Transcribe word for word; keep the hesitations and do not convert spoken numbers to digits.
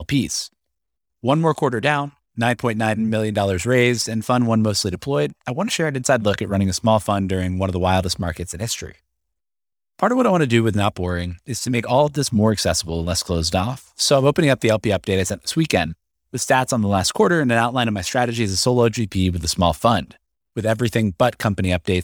piece. One more quarter down, nine point nine million dollars raised, and fund one mostly deployed. I want to share an inside look at running a small fund during one of the wildest markets in history. Part of what I want to do with Not Boring is to make all of this more accessible and less closed off. So I'm opening up the L P update I sent this weekend with stats on the last quarter and an outline of my strategy as a solo G P with a small fund, with everything but company updates